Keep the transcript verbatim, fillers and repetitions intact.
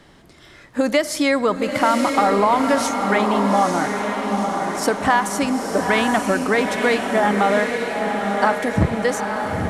who this year will become our longest reigning monarch, surpassing the reign of her great-great-grandmother, after whom this